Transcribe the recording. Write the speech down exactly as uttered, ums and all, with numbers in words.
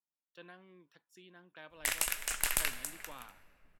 จะนั่งแท็กซี่นั่งแกร็บอะไรก็ใส่อย่างนั้นดีกว่า